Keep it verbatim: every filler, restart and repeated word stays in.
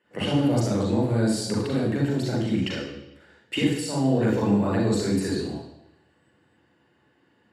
Zapraszam Was na rozmowę z doktorem Piotrem Stankiewiczem, piewcą reformowanego stoicyzmu.